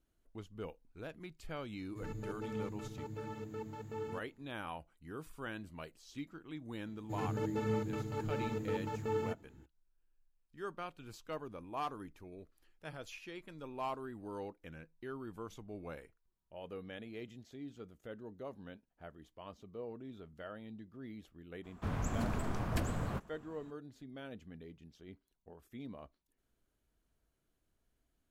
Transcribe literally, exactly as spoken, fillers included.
was built. Let me tell you a dirty little secret. Right now, your friends might secretly win the lottery with this cutting-edge weapon. You're about to discover the lottery tool that has shaken the lottery world in an irreversible way. Although many agencies of the federal government have responsibilities of varying degrees relating to disaster, the Federal Emergency Management Agency, or FEMA,